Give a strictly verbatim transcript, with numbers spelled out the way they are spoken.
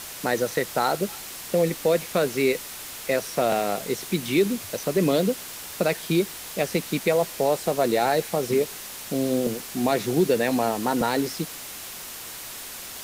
mais acertada. Então ele pode fazer essa, esse pedido, essa demanda, para que essa equipe ela possa avaliar e fazer um, uma ajuda, né, uma, uma análise